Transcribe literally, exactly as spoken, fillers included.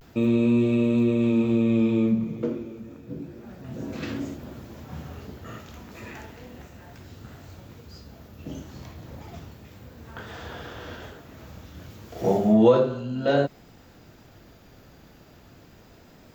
هو الذي